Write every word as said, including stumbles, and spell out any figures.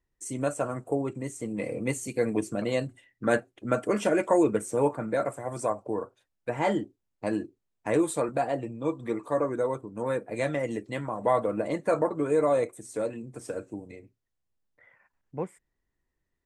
ميسي مثلا قوة ميسي إن ميسي كان جسمانيا ما ما تقولش عليه قوي، بس هو كان بيعرف يحافظ على الكورة. فهل هل هيوصل بقى للنضج الكروي دوت، وإن هو يبقى جامع الاتنين مع بعض؟ ولا أنت برضو إيه رأيك في السؤال اللي أنت سألتوني؟ بص